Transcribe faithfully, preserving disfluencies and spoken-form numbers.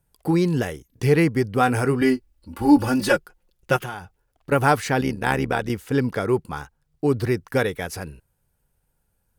क्विइनलाई धेरै विद्वानहरूले भूभञ्जक तथा प्रभावशाली नारीवादी फिल्मका रूपमा उद्धृत गरेका छन्।